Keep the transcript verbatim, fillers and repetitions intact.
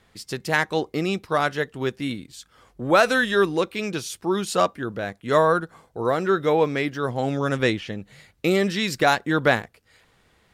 to tackle any project with ease. Whether you're looking to spruce up your backyard or undergo a major home renovation, Angie's got your back.